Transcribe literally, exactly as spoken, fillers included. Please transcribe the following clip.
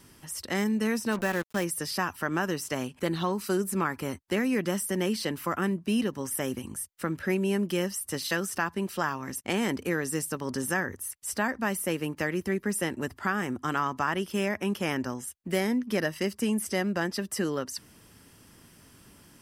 And there's no better place to shop for Mother's Day than Whole Foods Market. They're your destination for unbeatable savings. From premium gifts to show-stopping flowers and irresistible desserts. Start by saving thirty-three percent with Prime on all body care and candles. Then get a fifteen-stem bunch of tulips